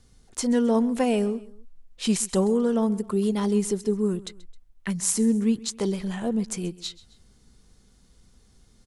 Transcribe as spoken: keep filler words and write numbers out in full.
but in a long veil. She stole along the green alleys of the wood, and soon reached the little hermitage.